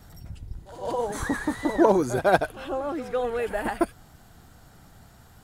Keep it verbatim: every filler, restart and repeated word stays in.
Oh. What was that? I don't know, he's going way back.